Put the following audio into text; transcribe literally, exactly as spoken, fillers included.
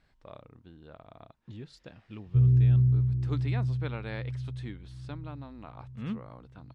via... Just det, Love Hultén. Hultén som spelade X tvåtusen bland annat, mm. tror jag, och lite annat.